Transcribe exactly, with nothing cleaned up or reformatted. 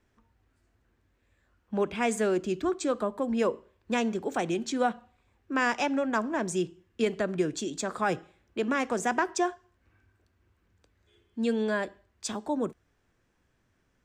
Một hai giờ thì thuốc chưa có công hiệu, nhanh thì cũng phải đến trưa. Mà em nôn nóng làm gì? Yên tâm điều trị cho khỏi, để mai còn ra Bắc chứ. Nhưng cháu có một